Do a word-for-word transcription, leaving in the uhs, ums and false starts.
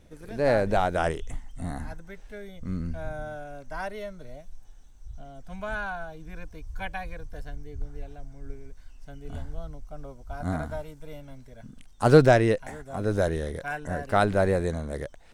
ದಾರಿ. ಅದು ಬಿಟ್ಟು ದಾರಿ ಅಂದರೆ ತುಂಬ ಇದಿರುತ್ತೆ, ಇಕ್ಕಟ್ಟಾಗಿರುತ್ತೆ, ಸಂಧಿ ಗುಂದಿ ಎಲ್ಲ ಮುಳ್ಳು ಸಂಧಿ ಹಂಗೋ ನುಕ್ಕೊಂಡು ಹೋಗ್ಬೇಕು. ಆ ಥರ ದಾರಿ ಇದ್ರೆ ಏನಂತೀರ? ಅದು ದಾರಿಯೇ, ಅದು ದಾರಿಯಾಗೆ ಕಾಲ್ ದಾರಿ ಅದೇನಂದಾಗೆ.